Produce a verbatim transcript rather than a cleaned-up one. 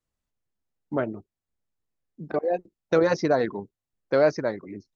Bueno, te voy a, te voy a decir algo. Te voy a decir algo, Liz.